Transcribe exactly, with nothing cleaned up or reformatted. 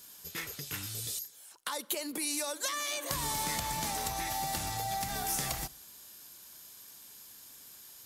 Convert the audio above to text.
I can be your lighthouse.